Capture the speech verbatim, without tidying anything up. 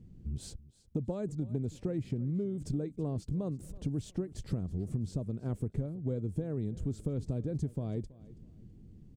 The Biden administration moved late last month to restrict travel from southern Africa, where the variant was first identified.